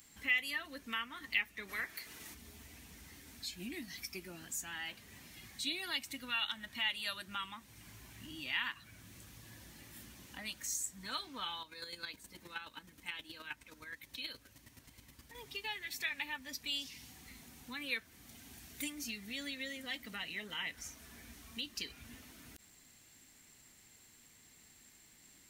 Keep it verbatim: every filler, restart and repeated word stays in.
Patio with Mama after work. Junior likes to go outside. Junior likes to go out on the patio with Mama. Yeah. I think Snowball really likes to go out on the patio after work too. I think you guys are starting to have this be one of your things you really, really like about your lives. Me too.